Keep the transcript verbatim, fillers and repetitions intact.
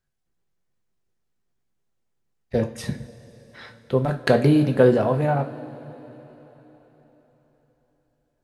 अच्छा, तो मैं कल ही निकल जाओ फिर आप।